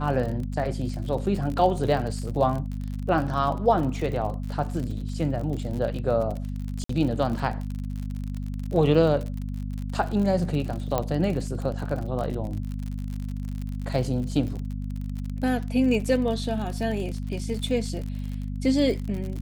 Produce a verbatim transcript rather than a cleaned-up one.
他人在一起享受非常高质量的时光，让他忘却掉他自己现在目前的一个疾病的状态。我觉得他应该是可以感受到，在那个时刻他可以感受到一种开心幸福。那听你这么说，好像也也是确实，就是嗯，